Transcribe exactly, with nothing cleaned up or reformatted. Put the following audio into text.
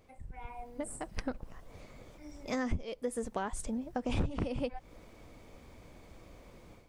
We're friends. Yeah, it, this is blasting me. Okay.